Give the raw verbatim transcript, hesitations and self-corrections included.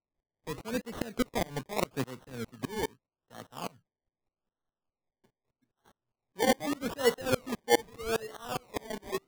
For twenty percent coupon on the product they send to brewers dot com. Well, twenty percent